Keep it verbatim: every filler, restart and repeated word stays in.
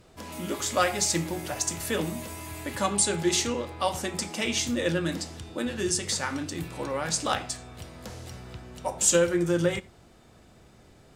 looks like a simple plastic film becomes a visual authentication element when it is examined in polarized light. Observing the label